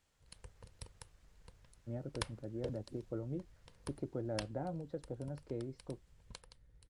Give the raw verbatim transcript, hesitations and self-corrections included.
representativa de aquí de Colombia, y que pues la verdad muchas personas que he visto